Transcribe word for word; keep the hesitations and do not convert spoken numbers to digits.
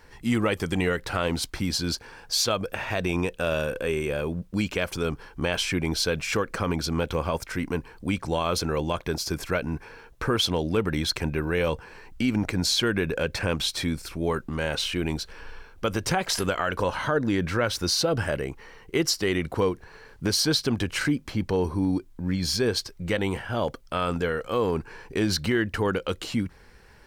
You write that the New York Times piece's subheading uh, a, a week after the mass shooting said shortcomings in mental health treatment, weak laws, and a reluctance to threaten personal liberties can derail even concerted attempts to thwart mass shootings. But the text of the article hardly addressed the subheading. It stated, quote, the system to treat people who resist getting help on their own is geared toward acute